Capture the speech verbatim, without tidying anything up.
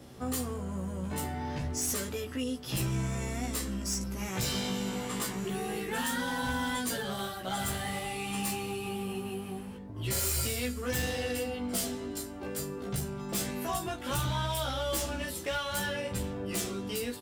so that we can stand. Biliranตลอดไปหยุดอีก rain from a cloud in the sky. You give